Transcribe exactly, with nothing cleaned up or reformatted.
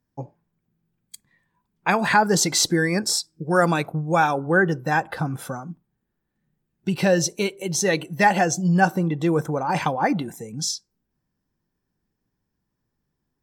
I'll have this experience where I'm like, wow, where did that come from? Because it, it's like, that has nothing to do with what I, how I do things.